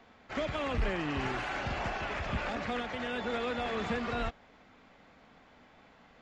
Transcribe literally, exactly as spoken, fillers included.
Copa del Rei. Em fa una pinya de jugadors al centre de...